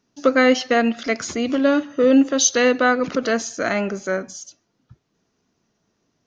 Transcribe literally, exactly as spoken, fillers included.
Im Fußbereich werden flexible, höhenverstellbare Podeste eingesetzt.